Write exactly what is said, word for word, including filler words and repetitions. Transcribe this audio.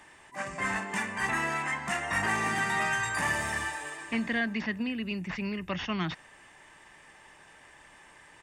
Entre disset mil i vint-i-cinc mil persones.